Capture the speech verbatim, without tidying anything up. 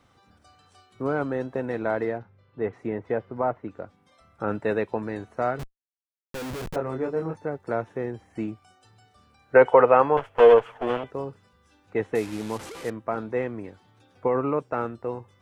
Nuevamente en el área de ciencias básicas. Antes de comenzar el desarrollo de nuestra clase en sí, recordamos todos juntos que seguimos en pandemia. Por lo tanto,